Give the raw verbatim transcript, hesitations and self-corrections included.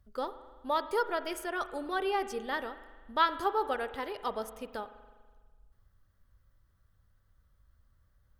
ଗ ମଧ୍ୟପ୍ରଦେଶର ଉମରିଆ ଜିଲ୍ଲାର ବାନ୍ଧବଗଡ଼ଠାରେ ଅବସ୍ଥିତ ।